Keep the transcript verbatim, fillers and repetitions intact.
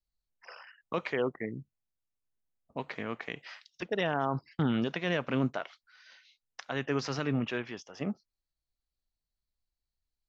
Ok, ok, ok, ok. Yo te quería, hmm, yo te quería preguntar, ¿a ti te gusta salir mucho de fiesta, sí?